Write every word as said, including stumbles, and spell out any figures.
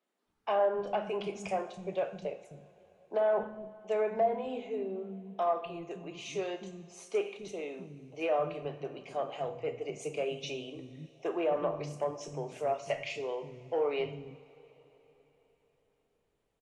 and I think it's counterproductive. Now, there are many who argue that we should stick to the argument that we can't help it, that it's a gay gene, that we are not responsible for our sexual orient